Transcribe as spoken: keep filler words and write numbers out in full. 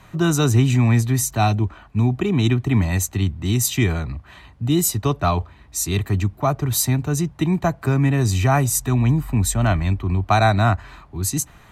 todas as regiões do estado no primeiro trimestre deste ano. Desse total, cerca de quatrocentas e trinta câmeras já estão em funcionamento no Paraná. O sistema